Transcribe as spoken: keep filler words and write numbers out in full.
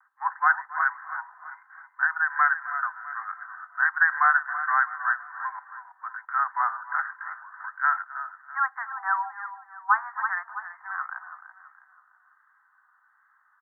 Most likely probably was overseas. Maybe they might have been selling drugs. Maybe they might have been driving reckless along. But the gun violence abduction team was for guns. I feel like there's no... Why isn't there a team around this?